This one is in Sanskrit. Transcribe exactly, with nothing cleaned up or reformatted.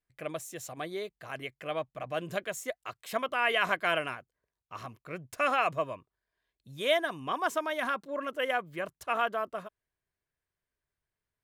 कार्यक्रमस्य समये कार्यक्रमप्रबन्धकस्य अक्षमतायाः कारणात् अहं क्रुद्धः अभवम्, येन मम समयः पूर्णतया व्यर्थः जातः।